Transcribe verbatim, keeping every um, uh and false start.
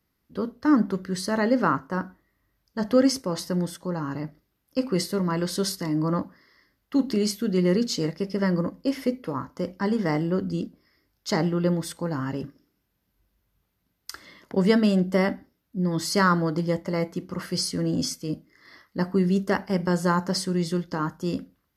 tanto più sarà elevata la tua risposta muscolare, e questo ormai lo sostengono tutti gli studi e le ricerche che vengono effettuate a livello di cellule muscolari. Ovviamente non siamo degli atleti professionisti la cui vita è basata su risultati